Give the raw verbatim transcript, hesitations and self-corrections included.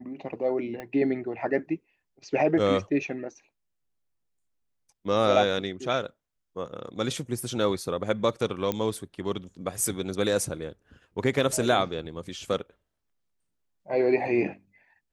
الكمبيوتر ده والجيمنج والحاجات دي، بس بحب البلاي اه ستيشن مثلا، بلعب ما بلاي يعني مش ستيشن. عارف. ما- ماليش في بلاي ستيشن قوي الصراحه، بحب اكتر اللي هو الماوس والكيبورد، بحس بالنسبه لي اسهل يعني. وكده كده نفس ايوه اللعب يعني، ما فيش فرق. ايوه دي حقيقة.